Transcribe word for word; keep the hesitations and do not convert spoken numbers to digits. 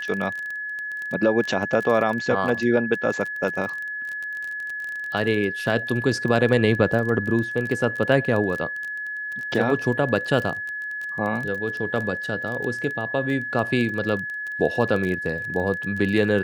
चुना। मतलब वो चाहता तो आराम से अपना हाँ। जीवन बिता सकता था। अरे शायद तुमको इसके बारे में नहीं पता, बट ब्रूस वेन के साथ पता है क्या हुआ था? जब क्या? वो छोटा बच्चा था, हाँ। जब वो छोटा बच्चा था उसके पापा भी काफ़ी मतलब बहुत अमीर थे, बहुत बिलियनर